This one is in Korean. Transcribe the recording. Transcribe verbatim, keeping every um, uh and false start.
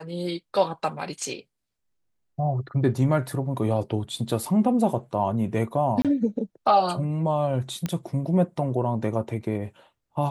아닐 것 같단 말이지. 어, 근데 네 말 들어보니까, 야, 너 진짜 상담사 같다. 아니, 내가 아, 정말 진짜 궁금했던 거랑 내가 되게, 아,